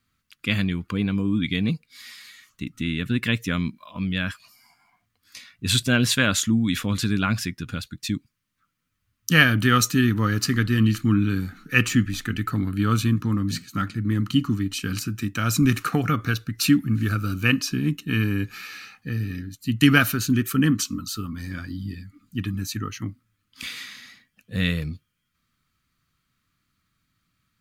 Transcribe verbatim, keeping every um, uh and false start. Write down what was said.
gav han jo på en eller anden måde ud igen, ikke? Det, det, jeg ved ikke rigtigt, om, om jeg... Jeg synes, den er lidt svær at sluge i forhold til det langsigtede perspektiv. Ja, det er også det, hvor jeg tænker, det er en lille smule atypisk, og det kommer vi også ind på, når vi skal snakke lidt mere om Gigovic. Altså, det, der er sådan lidt kortere perspektiv, end vi har været vant til, ikke? Øh, øh, det, det er i hvert fald sådan lidt fornemmelsen, man sidder med her i, i den her situation. Øh,